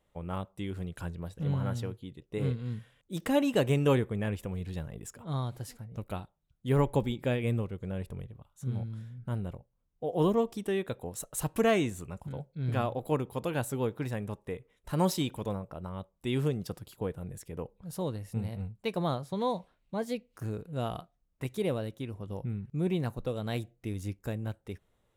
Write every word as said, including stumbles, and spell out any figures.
うなっていうふうに感じました、今話を聞いてて、うんうん、怒りが原動力になる人もいるじゃないですか。あ、確かに。とか喜びが原動力になる人もいれば、その、うん、なんだろう、驚きというかこう サ, サプライズなことが起こることがすごいクリさんにとって楽しいことなんかなっていうふうにちょっと聞こえたんですけど。そうですね、うんうん、ていうかまあそのマジックができればできるほど、うん、無理なことがないっていう実感になっていく